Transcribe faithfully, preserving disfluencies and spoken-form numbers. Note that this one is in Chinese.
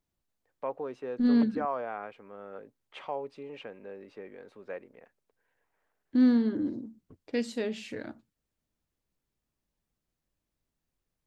包括一些宗教呀、嗯、什么超精神的一些元素在里面。嗯，这确实。